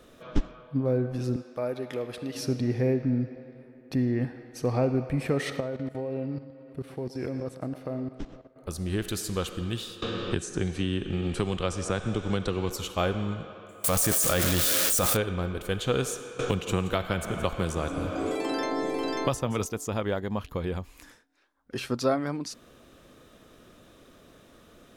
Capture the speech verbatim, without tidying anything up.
Weil wir sind beide, glaube ich, nicht so die Helden, die so halbe Bücher schreiben wollen, bevor sie irgendwas anfangen. Also mir hilft es zum Beispiel nicht, jetzt irgendwie ein fünfunddreißig Seiten Dokument darüber zu schreiben, was jetzt eigentlich Sache in meinem Adventure ist und schon gar keins mit noch mehr Seiten. Was haben wir das letzte halbe Jahr gemacht, Kolja? Ich würde sagen, wir haben uns